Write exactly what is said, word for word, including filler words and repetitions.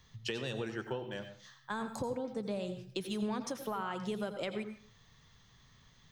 Jaylin, what is your quote, ma'am? Um, quote of the day. If you want to fly, give up every...